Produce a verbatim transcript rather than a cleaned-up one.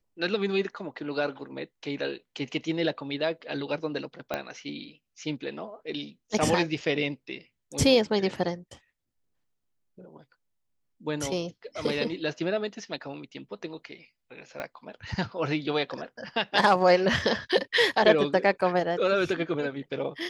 No es lo mismo ir como que a un lugar gourmet que ir al, que, que tiene la comida al lugar donde lo preparan así simple, ¿no? El sabor es Exacto. diferente, muy, Sí, muy es muy diferente. diferente. Pero bueno. Bueno, Sí. Mayrani, lastimeramente se me acabó mi tiempo, tengo que regresar a comer. Ahora sí, yo voy a comer. Ah, bueno. Ahora te Pero toca comer a ahora ti. me toca comer a mí, pero